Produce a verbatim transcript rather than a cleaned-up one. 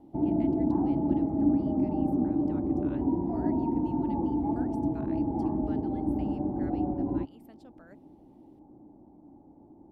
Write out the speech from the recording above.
Get entered to win one of three goodies from Dockathon, or you could be one of the first five to bundle and save, grabbing the My Essential Birth